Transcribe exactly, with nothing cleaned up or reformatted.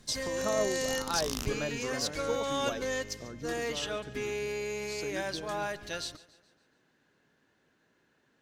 Oh, I remember as good, they shall be as white as